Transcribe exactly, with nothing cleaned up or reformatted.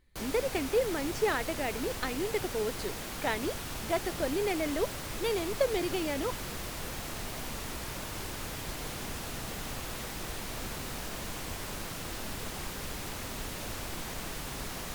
అందరికంటే మంచి ఆటగాడిని అయ్యుండకపోవచ్చు, కానీ గత కొన్ని నెలల్లో నేనెంత మెరుగయ్యానో.